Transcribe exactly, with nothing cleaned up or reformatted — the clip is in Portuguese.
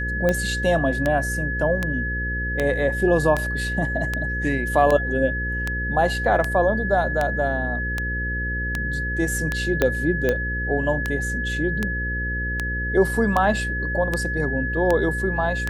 com esses temas, né, assim, tão é, é, filosóficos, falando, né? Mas, cara, falando da, da, da, de ter sentido a vida ou não ter sentido, eu fui mais, quando você perguntou, eu fui mais